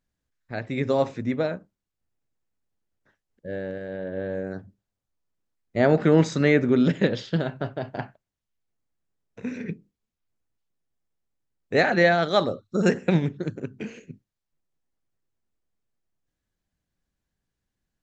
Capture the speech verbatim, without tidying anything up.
هتيجي تقف في دي بقى. آه... يعني ممكن نقول صينية جلاش. يعني يا غلط.